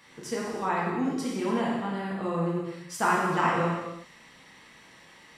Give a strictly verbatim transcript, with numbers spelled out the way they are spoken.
til at kunne række ud til jævnaldrende og starte en leg op.